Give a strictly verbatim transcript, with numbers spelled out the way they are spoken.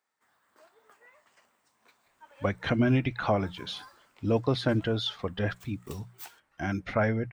By community colleges, local centers for deaf people, and private